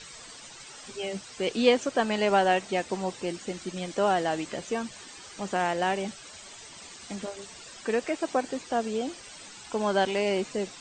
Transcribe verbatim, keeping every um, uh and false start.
Y este, y eso también le va a dar ya como que el sentimiento a la habitación, o sea, al área. Entonces, creo que esa parte está bien, como darle ese